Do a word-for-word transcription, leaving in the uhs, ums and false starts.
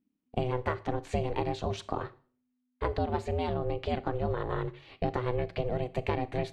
Ei hän tahtonut siihen edes uskoa. Hän turvasi mieluummin kirkon Jumalaan, jota hän nytkin yritti kädet